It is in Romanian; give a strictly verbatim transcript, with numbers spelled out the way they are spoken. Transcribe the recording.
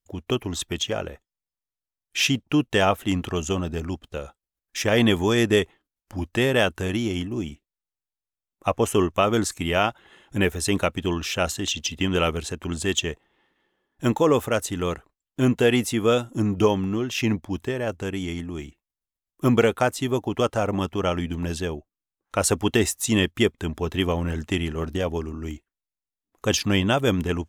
cu totul speciale. Și tu te afli într-o zonă de luptă și ai nevoie de puterea tăriei lui. Apostolul Pavel scria în Efeseni capitolul șase și citim de la versetul zece: Încolo, fraților, întăriți-vă în Domnul și în puterea tăriei lui. Îmbrăcați-vă cu toată armătura lui Dumnezeu, ca să puteți ține piept împotriva uneltirilor diavolului. Căci noi n-avem de luptat